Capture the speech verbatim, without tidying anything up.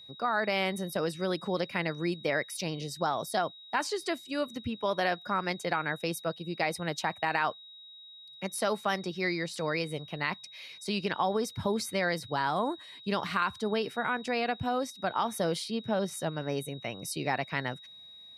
gardens. And so it was really cool to kind of read their exchange as well. So that's just a few of the people that have commented on our Facebook. If you guys want to check that out. It's so fun to hear your stories and connect. So you can always post there as well. You don't have to wait for Andrea to post, but also she posts some amazing things. So you got to kind of